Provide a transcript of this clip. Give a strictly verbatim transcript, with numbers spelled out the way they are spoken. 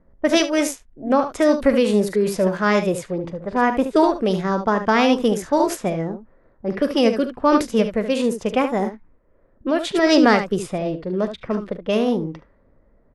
But it was not till provisions grew so high this winter that I bethought me how by buying things wholesale, and cooking a good quantity of provisions together, much money might be saved and much comfort gained.